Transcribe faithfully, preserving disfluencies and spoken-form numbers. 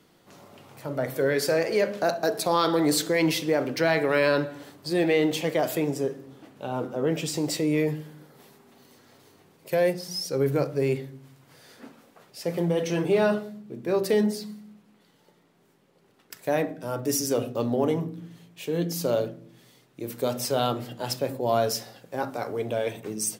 Come back through. So, yep, at, at time on your screen, you should be able to drag around, zoom in, check out things that um, are interesting to you. Okay, so we've got the second bedroom here with built-ins. Okay, uh, this is a, a morning shoot, so you've got um, aspect-wise out that window is